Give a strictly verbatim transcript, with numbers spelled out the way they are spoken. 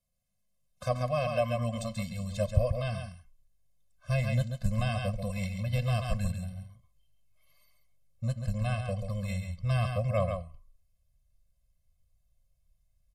คำว่าดำรงสติอยู่เฉพาะหน้าให้นึกถึงหน้าของตัวเองไม่ใช่หน้าคนอื่นนึกถึงหน้าของตัวเองหน้าของเรา